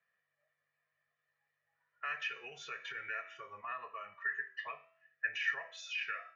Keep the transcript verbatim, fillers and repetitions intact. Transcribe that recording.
Archer also turned out for the Marylebone Cricket Club and Shropshire.